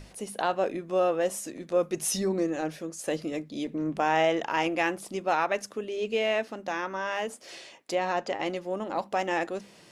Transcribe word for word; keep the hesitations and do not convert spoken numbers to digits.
Sich's aber über, weißt du, über Beziehungen in Anführungszeichen ergeben, weil ein ganz lieber Arbeitskollege von damals, der hatte eine Wohnung auch bei einer größeren